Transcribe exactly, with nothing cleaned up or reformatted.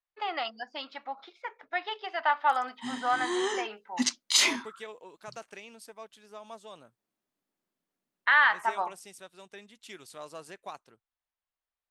Entendendo, assim, tipo, o que que você por que que você tá falando, tipo, zonas de tempo? É porque o o cada treino você vai utilizar uma zona. Ah, tá Exemplo, bom. assim, você vai fazer um treino de tiro, você vai usar Z quatro.